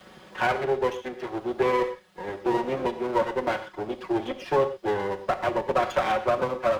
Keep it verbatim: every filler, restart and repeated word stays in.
خرقی رو داشتیم که حدود دو و نیم میلیون واحد مسکونی تولید شد و البته بخش اعظم اون